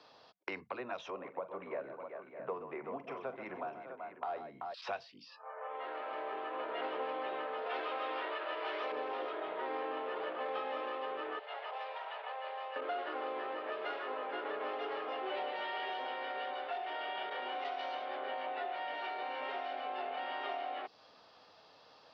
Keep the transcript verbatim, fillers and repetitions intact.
En plena zona ecuatorial, donde muchos afirman hay sasis.